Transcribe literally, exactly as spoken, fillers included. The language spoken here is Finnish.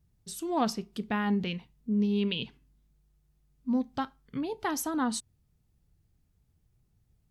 suosikkibändin nimi. Mutta mitä sana